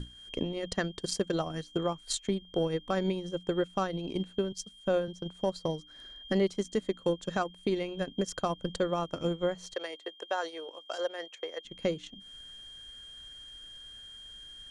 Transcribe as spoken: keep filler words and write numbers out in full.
in the attempt to civilize the rough street boy by means of the refining influence of ferns and fossils, and it is difficult to help feeling that Miss Carpenter rather overestimated the value of elementary education.